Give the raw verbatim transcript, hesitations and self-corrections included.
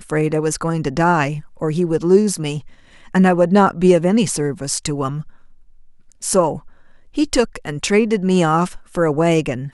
afraid I was going to die, or he would lose me, and I would not be of any service to him. So he took and traded me off for a wagon